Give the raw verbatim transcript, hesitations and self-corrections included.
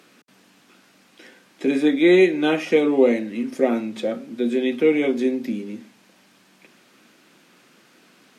Trezeguet nasce a Rouen, in Francia, da genitori argentini.